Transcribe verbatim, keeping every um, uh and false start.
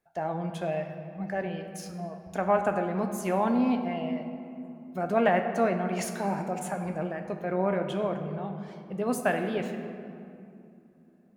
down, cioè magari sono travolta dalle emozioni e vado a letto e non riesco ad alzarmi dal letto per ore o giorni, no, e devo stare lì e f